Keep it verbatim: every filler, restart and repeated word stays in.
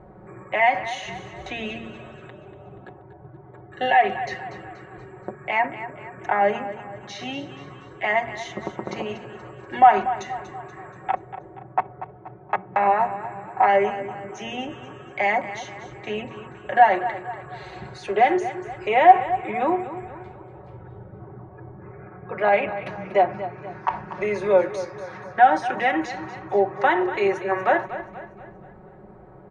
H T light, M I G H T might, R I G H T right. Students, here you write them, these words. Now students, open page number